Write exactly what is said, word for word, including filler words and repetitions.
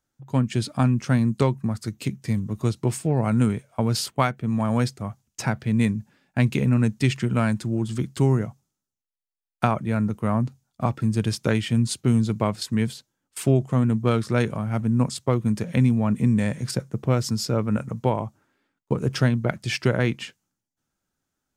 conscious, untrained dog must have kicked in, because before I knew it, I was swiping my Oyster, tapping in, and getting on a district line towards Victoria. Out the underground, up into the station, spoons above Smith's, four Kronenbergs later, having not spoken to anyone in there except the person serving at the bar, got the train back to Stret H.